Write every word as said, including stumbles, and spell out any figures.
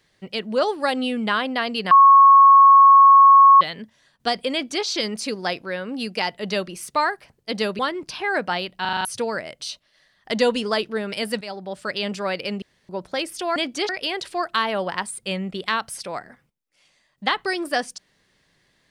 It will run you nine ninety-nine. But in addition to Lightroom, you get Adobe Spark, Adobe one terabyte of storage. Adobe Lightroom is available for Android in the Google Play Store, in addition, and for iOS in the App Store. That brings us to